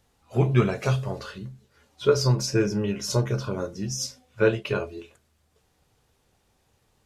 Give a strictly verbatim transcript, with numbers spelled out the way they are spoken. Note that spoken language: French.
Route de la Carpenterie, soixante-seize mille cent quatre-vingt-dix Valliquerville